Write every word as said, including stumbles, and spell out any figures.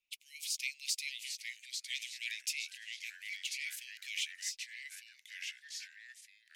Sproof stainless steel foam with a ruddy teak. You get one inch high foam cushions.